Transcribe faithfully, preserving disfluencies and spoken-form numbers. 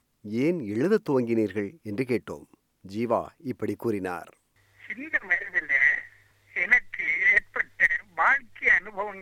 ஏன் எழுத துவங்கினீர்கள் என்று கேட்டோம். ஜீவா இப்படி கூறினார். சின்ன வயதில் எனக்கு ஏற்பட்ட வாழ்க்கை அனுபவங்கள்